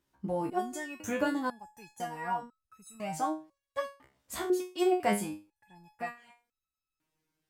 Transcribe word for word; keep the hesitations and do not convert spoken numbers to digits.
뭐 연장이 불가능한 것도 있잖아요. 그 중에서 딱 삼십일 일까지, 그러니까